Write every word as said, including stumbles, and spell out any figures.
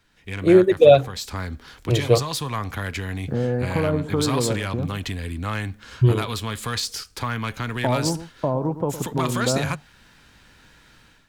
in America for the first time. But yeah, it was also a long car journey. Um, it was also the album nineteen eighty-nine, and that was my first time I kind of realized. For, well, firstly, I had